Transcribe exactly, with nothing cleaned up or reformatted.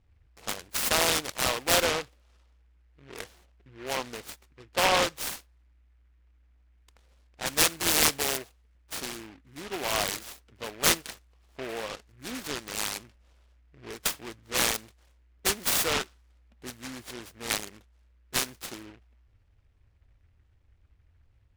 and sign our letter with warmest regards, and then be able to utilize the link for username, which would then insert the user's name into